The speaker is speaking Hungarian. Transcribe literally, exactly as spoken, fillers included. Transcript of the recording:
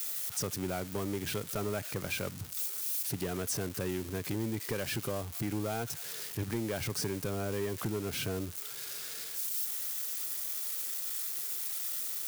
világban mégis talán a legkevesebb figyelmet szenteljük neki. Mindig keressük a pirulát, és bringások szerintem erre ilyen különösen